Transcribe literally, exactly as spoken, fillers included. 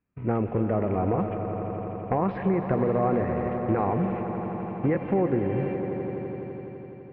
நாம் கொண்டாடலாமா? ஆசிரிய தமிழரான நாம் எப்போது